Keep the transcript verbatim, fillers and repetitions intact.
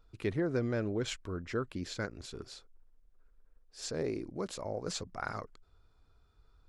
He could hear the men whisper jerky sentences. "Say, what's all this about?"